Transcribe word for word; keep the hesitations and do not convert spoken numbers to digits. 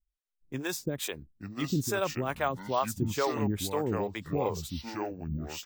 In this section, in this you can section, set up blackout cloths to show when your store will be closed.